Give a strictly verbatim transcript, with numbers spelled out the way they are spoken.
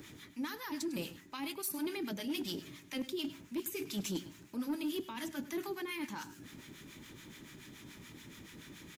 नागार्जुन ने पारे को सोने में बदलने की तरकीब विकसित की थी। उन्होंने ही पारस पत्थर को बनाया था।